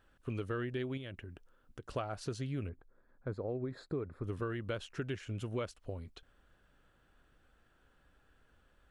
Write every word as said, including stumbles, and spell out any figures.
From the very day we entered, the class as a unit has always stood for the very best traditions of West Point.